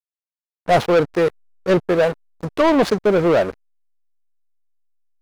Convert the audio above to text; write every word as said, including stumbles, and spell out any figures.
La Suerte, El Peral, en todos los sectores rurales.